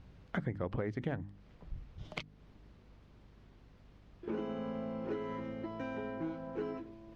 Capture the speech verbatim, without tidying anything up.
I think I'll play it again.